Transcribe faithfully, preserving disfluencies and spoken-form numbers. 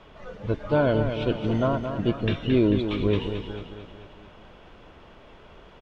The term should not be confused with